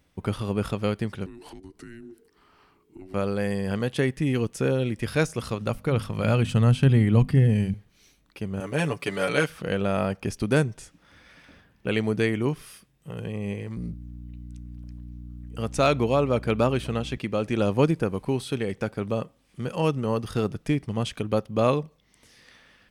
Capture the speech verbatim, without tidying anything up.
כל כך הרבה חוויות עם כלבים. אבל האמת שהייתי רוצה להתייחס דווקא לחוויה הראשונה שלי, לא כמאמן או כמאלף, אלא כסטודנט ללימודי אילוף. רצה הגורל והכלבה הראשונה שקיבלתי לעבוד איתה בקורס שלי הייתה כלבה מאוד מאוד חרדתית, ממש כלבת בר.